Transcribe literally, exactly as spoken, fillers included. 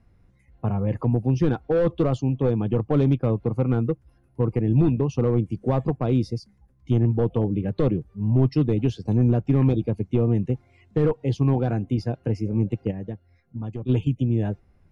para ver cómo funciona. Otro asunto de mayor polémica, doctor Fernando, porque en el mundo solo veinticuatro países tienen voto obligatorio. Muchos de ellos están en Latinoamérica, efectivamente, pero eso no garantiza precisamente que haya mayor legitimidad